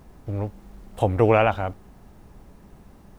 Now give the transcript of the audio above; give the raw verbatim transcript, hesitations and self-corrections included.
ผมรู้ผมรู้แล้วล่ะครับ